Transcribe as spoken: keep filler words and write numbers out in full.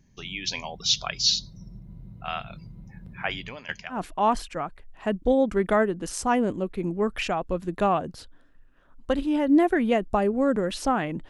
using all the spice. Uh, how you doing there, Cal? Half awestruck, had Bold regarded the silent-looking workshop of the gods, but he had never yet by word or sign